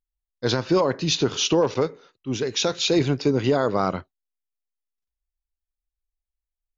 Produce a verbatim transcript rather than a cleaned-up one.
Er zijn veel artiesten gestorven toen ze exact zevenentwintig jaar waren.